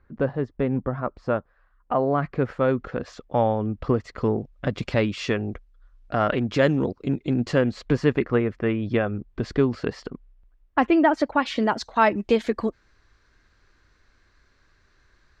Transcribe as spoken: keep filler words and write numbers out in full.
there has been perhaps a, a lack of focus on political education uh, in general, in, in terms specifically of the um, the school system? I think that's a question that's quite difficult